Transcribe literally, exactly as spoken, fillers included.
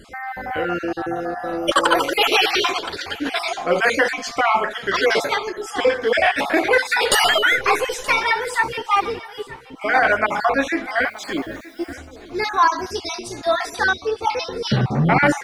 Eu deixo a gente salva aqui, entendeu? A gente estava no shopping park. É, era na roda gigante. Na roda gigante do shopping park. Ah,